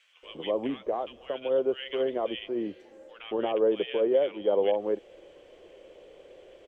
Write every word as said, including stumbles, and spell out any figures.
Well, we've gotten somewhere this spring. Obviously, we're not ready to play yet. We got a long way to